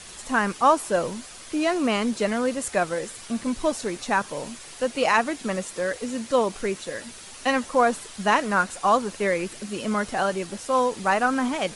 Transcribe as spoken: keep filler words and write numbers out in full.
This time also, the young man generally discovers, in compulsory chapel, that the average minister is a dull preacher. And of course, that knocks all the theories of the immortality of the soul right on the head.